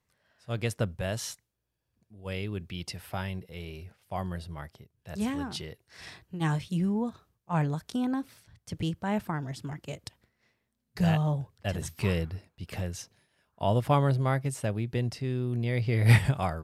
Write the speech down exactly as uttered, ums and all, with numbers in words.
So I guess the best way would be to find a farmer's market that's yeah. legit. Now, if you are lucky enough to be by a farmer's market, go. That, that is good, because all the farmers markets that we've been to near here are